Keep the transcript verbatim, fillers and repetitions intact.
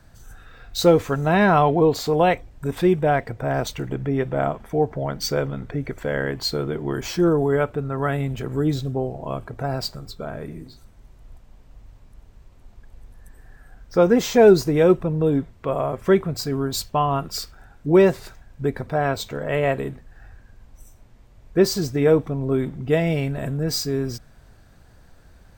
So for now, we'll select the feedback capacitor to be about four point seven picofarads so that we're sure we're up in the range of reasonable uh, capacitance values. So this shows the open loop uh, frequency response with the capacitor added. This is the open loop gain, and this is